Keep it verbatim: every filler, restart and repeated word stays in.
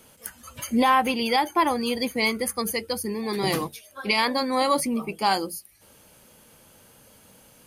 La habilidad para unir diferentes conceptos en uno nuevo, creando nuevos significados.